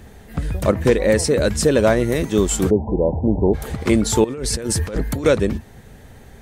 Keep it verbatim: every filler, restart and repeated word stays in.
और फिर ऐसे अदसे लगाए हैं जो सूरज की रोशनी को इन सोलर सेल्स पर पूरा दिन